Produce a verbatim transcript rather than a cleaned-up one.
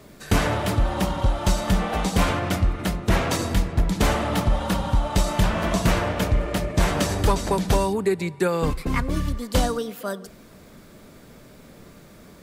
Whoa, whoa, whoa, who did the dog? I maybe the girl where you forget.